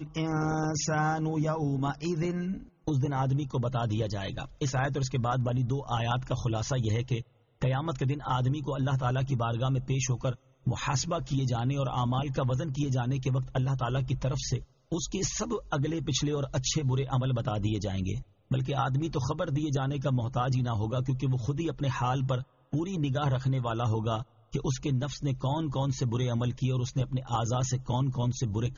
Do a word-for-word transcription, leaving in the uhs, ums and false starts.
इंसानु यौमइज़िन, उस दिन आदमी को बता दिया जाएगा। इस आयत और इसके बाद वाली दो आयत का खुलासा यह है कि कयामत के दिन आदमी को अल्लाह ताला की बारगाह में पेश होकर मुहासबा किए जाने और आमाल का वजन किए जाने के वक्त अल्लाह ताला की तरफ से उसके सब अगले पिछले और अच्छे बुरे अमल बता दिए जाएंगे। बल्कि आदमी तो खबर दिए जाने का मोहताज ही ना होगा, क्योंकि वो खुद ही अपने हाल पर पूरी निगाह रखने वाला होगा कि उसके नफ्स ने कौन कौन से बुरे अमल किए और उसने अपने आज़ा से कौन कौन से बुरे